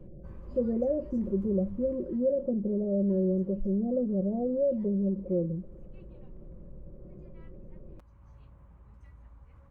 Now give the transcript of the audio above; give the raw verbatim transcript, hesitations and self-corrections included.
Su velaba sin tripulación y era controlada mediante señales de radio desde el suelo.